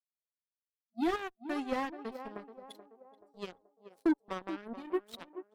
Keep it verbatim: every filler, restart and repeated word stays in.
Iată, iată să mă duc eu, sub mama Angelușa,